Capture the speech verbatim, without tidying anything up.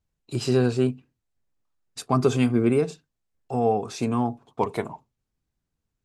Y si es así, ¿cuántos años vivirías? O si no, ¿por qué no?